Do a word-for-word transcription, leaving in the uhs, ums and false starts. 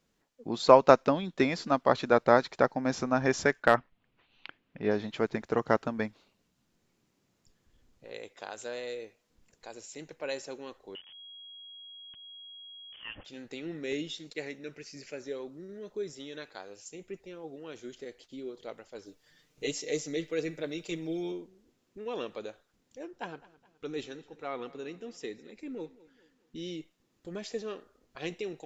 O sol está tão intenso na parte da tarde que está começando a ressecar. E a gente vai ter que trocar também. É, casa é. Casa sempre aparece alguma coisa. Que não tem um mês em que a gente não precise fazer alguma coisinha na casa. Sempre tem algum ajuste aqui ou outro lá pra fazer. Esse, esse mês, por exemplo, pra mim queimou uma lâmpada. Eu não tava planejando comprar uma lâmpada nem tão cedo, mas queimou. E por mais que seja uma, a gente tem um